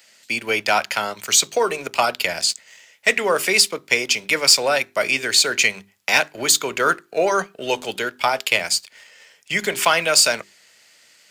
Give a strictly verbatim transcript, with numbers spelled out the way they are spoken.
speedway dot com for supporting the podcast. Head to our Facebook page and give us a like by either searching at Wisco Dirt or Local Dirt Podcast. You can find us on